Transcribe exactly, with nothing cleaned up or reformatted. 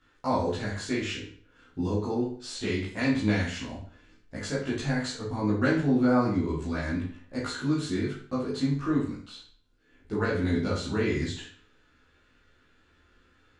All taxation, local, state, and national, except a tax upon the rental value of land exclusive of its improvements. The revenue thus raised